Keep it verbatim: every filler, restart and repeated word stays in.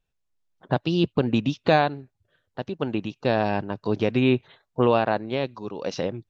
Tapi pendidikan, tapi pendidikan aku jadi keluarannya guru S M P.